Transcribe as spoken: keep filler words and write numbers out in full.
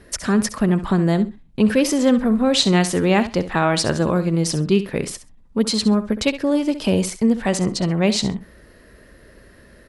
consequent upon them increases in proportion as the reactive powers of the organism decrease, which is more particularly the case in the present generation.